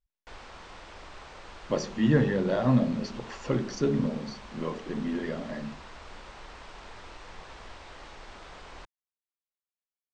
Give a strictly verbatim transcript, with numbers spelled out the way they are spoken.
Was wir hier lernen, ist doch völlig sinnlos, wirft Emilia ein.